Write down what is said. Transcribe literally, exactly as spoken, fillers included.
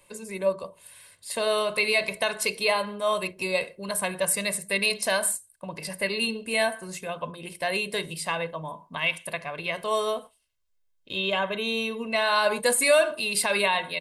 No sé si loco. Yo tenía que estar chequeando de que unas habitaciones estén hechas, como que ya estén limpias. Entonces yo iba con mi listadito y mi llave como maestra que abría todo. Y abrí una habitación y ya había alguien.